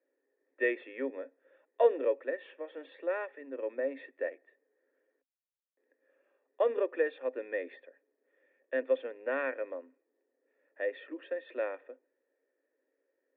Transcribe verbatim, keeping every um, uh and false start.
Deze jongen, Androcles, was een slaaf in de Romeinse tijd. Androcles had een meester en het was een nare man. Hij sloeg zijn slaven